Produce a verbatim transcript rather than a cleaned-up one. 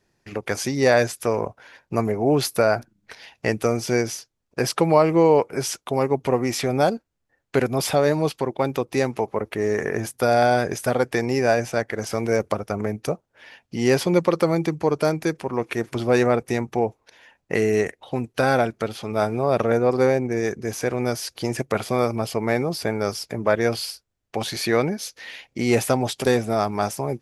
lo que hacía, esto no me gusta. Entonces, es como algo, es como algo provisional, pero no sabemos por cuánto tiempo, porque está, está retenida esa creación de departamento. Y es un departamento importante, por lo que pues va a llevar tiempo eh, juntar al personal, ¿no? Alrededor deben de, de ser unas quince personas más o menos en las, en varias posiciones, y estamos tres nada más, ¿no?